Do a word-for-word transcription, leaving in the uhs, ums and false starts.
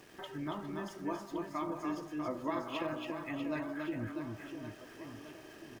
Mountainous western provinces of Rakcha and Lakhin.